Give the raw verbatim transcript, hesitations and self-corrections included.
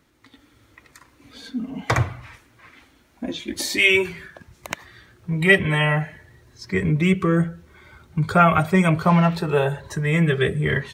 So, as you can see, I'm getting there. It's getting deeper. I'm com I think I'm coming up to the to the end of it here.